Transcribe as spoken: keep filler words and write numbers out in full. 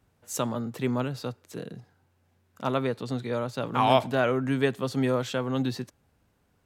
sammantrimmade så att eh, alla vet vad som ska göras även om ja. du är inte där. Och du vet vad som görs även om du sitter